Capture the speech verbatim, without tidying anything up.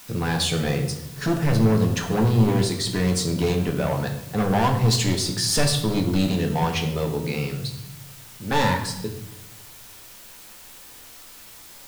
The master remains. Coop has more than twenty years experience in game development and a long history of successfully leading and launching mobile games. Max, the